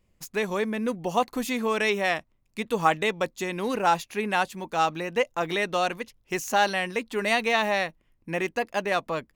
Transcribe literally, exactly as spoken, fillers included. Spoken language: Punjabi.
ਦੱਸਦੇ ਹੋਏ ਮੈਨੂੰ ਬਹੁਤ ਖੁਸ਼ੀ ਹੋ ਰਹੀ ਹੈ ਕਿ ਤੁਹਾਡੇ ਬੱਚੇ ਨੂੰ ਰਾਸ਼ਟਰੀ ਨਾਚ ਮੁਕਾਬਲੇ ਦੇ ਅਗਲੇ ਦੌਰ ਵਿੱਚ ਹਿੱਸਾ ਲੈਣ ਲਈ ਚੁਣਿਆ ਗਿਆ ਹੈ। ਨਰਿਤਕ ਅਧਿਆਪਕ